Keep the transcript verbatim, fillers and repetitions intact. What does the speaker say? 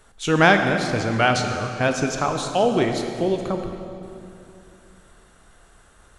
Sir Magnus, as ambassador, has his house always full of company.